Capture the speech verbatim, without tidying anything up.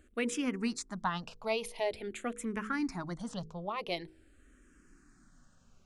When she had reached the bank, Grace heard him trotting behind her with his little wagon.